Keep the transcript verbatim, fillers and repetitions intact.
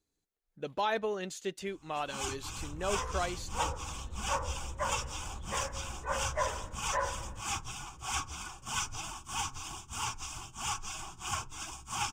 The Bible Institute motto is to know Christ and